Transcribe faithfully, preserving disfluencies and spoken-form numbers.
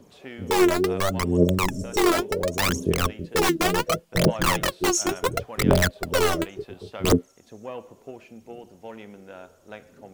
two uh, one one thirty litres, and five eighths um, twenty-eight litres. So it's a well-proportioned board. The volume and the length